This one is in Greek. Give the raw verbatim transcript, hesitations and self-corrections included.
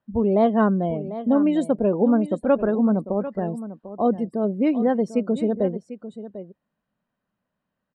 που λέγαμε, που λέγαμε νομίζω στο προηγούμενο, νομίζω στο προ-προηγούμενο podcast, podcast, ότι το δύο χιλιάδες είκοσι, ρε παιδί,